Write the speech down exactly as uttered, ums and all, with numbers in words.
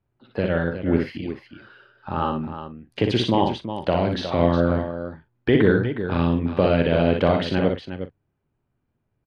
that are that with, are you. with you. Um, um, kids, kids are small. Kids are small. Dogs, Dogs are, are bigger, bigger um, but uh, dogs can have a